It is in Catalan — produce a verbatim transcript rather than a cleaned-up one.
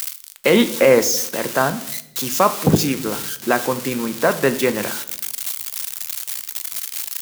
Ell és, per tant, qui fa possible la continuïtat del gènere.